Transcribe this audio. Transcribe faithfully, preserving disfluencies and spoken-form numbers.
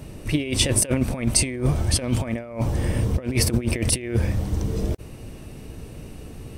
pH at seven point two or seven point zero for at least a week or two.